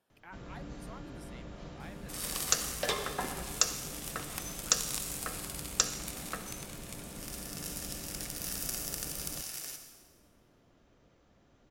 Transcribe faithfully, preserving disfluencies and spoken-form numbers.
I, I, so I'm in the same boat. I am in the same